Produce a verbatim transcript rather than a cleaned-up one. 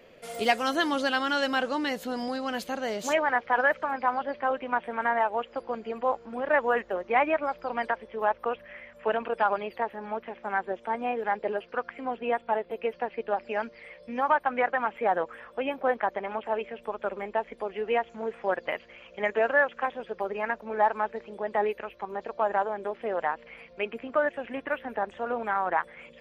Y la conocemos de la mano de Mar Gómez. Muy buenas tardes. Muy buenas tardes. Comenzamos esta última semana de agosto con tiempo muy revuelto. Ya ayer las tormentas y chubascos fueron protagonistas en muchas zonas de España y durante los próximos días parece que esta situación no va a cambiar demasiado. Hoy en Cuenca tenemos avisos por tormentas y por lluvias muy fuertes. En el peor de los casos se podrían acumular más de cincuenta litros por metro cuadrado en doce horas, veinticinco de esos litros en tan solo una hora.